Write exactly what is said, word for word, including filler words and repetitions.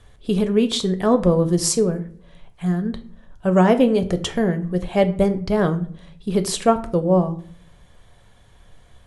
He had reached an elbow of the sewer, and, arriving at the turn with head bent down, he had struck the wall.